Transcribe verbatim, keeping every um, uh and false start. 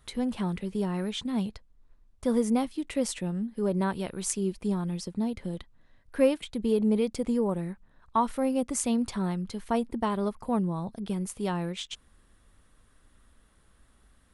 to encounter the Irish knight, till his nephew Tristram, who had not yet received the honours of knighthood, craved to be admitted to the order, offering at the same time to fight the Battle of Cornwall against the Irish.